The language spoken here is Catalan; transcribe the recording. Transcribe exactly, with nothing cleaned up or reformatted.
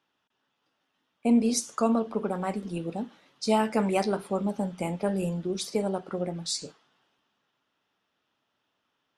Hem vist com el programari lliure ja ha canviat la forma d'entendre la indústria de la programació.